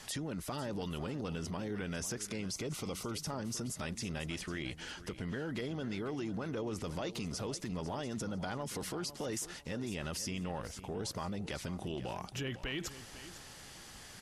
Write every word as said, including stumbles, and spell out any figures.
two and five, while New England is mired in a six-game skid for the first time since nineteen ninety-three. The premier game in the early window is the Vikings hosting the Lions in a battle for first place in the N F C North. Correspondent Gethin Coolbaugh. Jake Bates.